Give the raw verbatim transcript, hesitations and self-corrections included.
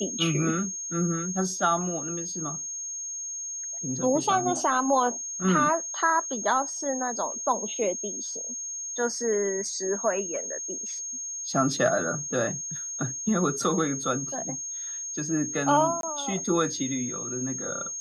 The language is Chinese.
地区。嗯哼，嗯哼，它是沙漠那边是吗？不算是沙漠，嗯、它它比较是那种洞穴地形，就是石灰岩的地形。想起来了，对，因为我做过一个专题，就是跟去土耳其旅游的那个